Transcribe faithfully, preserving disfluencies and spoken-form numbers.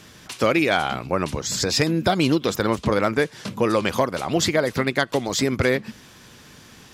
Historia. Bueno, pues sesenta minutos tenemos por delante con lo mejor de la música electrónica, como siempre.